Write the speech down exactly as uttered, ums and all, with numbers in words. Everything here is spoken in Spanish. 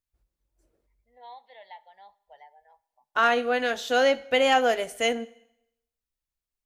No, pero la conozco, la conozco. Ay, bueno, yo de preadolescente